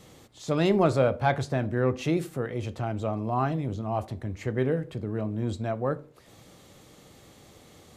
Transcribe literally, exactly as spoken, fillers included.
Salim was a Pakistan bureau chief for Asia Times Online. He was an often contributor to the Real News Network.